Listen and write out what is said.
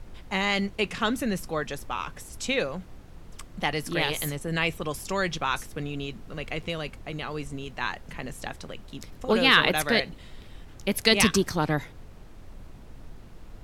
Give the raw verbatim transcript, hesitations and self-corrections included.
And it comes in this gorgeous box, too. That is great. Yes. And it's a nice little storage box when you need, like, I feel like I always need that kind of stuff to, like, keep photos well, yeah, or whatever. It's good, it's good yeah. to declutter.